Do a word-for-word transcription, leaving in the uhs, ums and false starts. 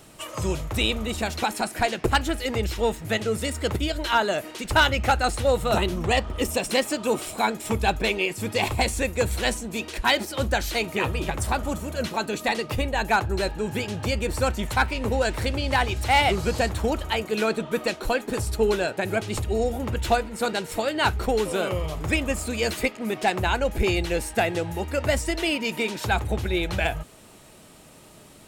Du dämlicher Spaß, hast keine Punches in den Strophen. Wenn du siehst, krepieren alle. Titanic-Katastrophe. Dein Rap ist das letzte, du Frankfurter Bengel. Jetzt wird der Hesse gefressen wie Kalbsunterschenkel. Ja, ganz Frankfurt wutentbrannt durch deine Kindergarten-Rap. Nur wegen dir gibt's dort die fucking hohe Kriminalität. Nun wird dein Tod eingeläutet mit der Colt-Pistole. Dein Rap nicht ohrenbetäubend, sondern Vollnarkose. Oh. Wen willst du hier ficken mit deinem Nanopenis? Deine Mucke, beste Medi gegen Schlafprobleme.